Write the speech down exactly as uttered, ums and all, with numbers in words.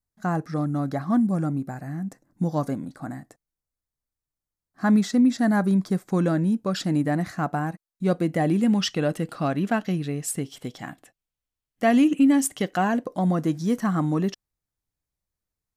قلب را ناگهان بالا میبرند مقاوم میکند. همیشه میشنویم که فلانی با شنیدن خبر یا به دلیل مشکلات کاری و غیره سکته کرد. دلیل این است که قلب آمادگی تحمل